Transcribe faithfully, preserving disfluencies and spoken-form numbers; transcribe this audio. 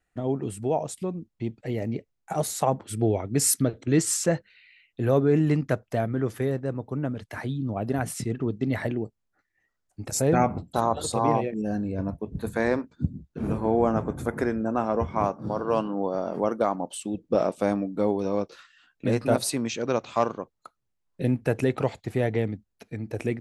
اول اسبوع اصلا بيبقى يعني اصعب اسبوع، جسمك لسه اللي هو بيقول اللي انت بتعمله فيا ده، ما كنا مرتاحين وقاعدين على السرير والدنيا حلوه. انت بس فاهم؟ تعب تعب ده طبيعي صعب يعني. يعني. انا كنت فاهم اللي هو انا كنت فاكر ان انا هروح اتمرن و- وارجع مبسوط بقى، فاهم، والجو دوت. لقيت انت نفسي مش قادر اتحرك. انت تلاقيك رحت فيها جامد، انت تلاقيك